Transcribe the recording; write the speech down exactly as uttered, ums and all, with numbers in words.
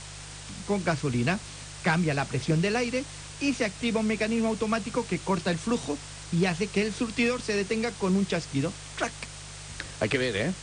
con gasolina. Cambia la presión del aire y se activa un mecanismo automático que corta el flujo y hace que el surtidor se detenga con un chasquido. ¡Clac! Hay que ver, ¿eh?